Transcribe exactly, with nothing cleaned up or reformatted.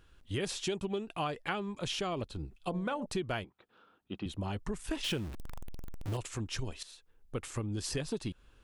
Yes, gentlemen, I am a charlatan, a mountebank. It is my profession. Not from choice, but from necessity.